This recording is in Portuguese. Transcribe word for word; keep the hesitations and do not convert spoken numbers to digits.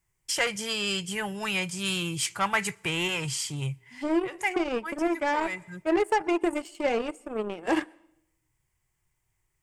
Cheia de, de unha, de escama de peixe. Eu tenho um Gente, que monte de legal. coisa. Eu nem sabia que existia isso, menina.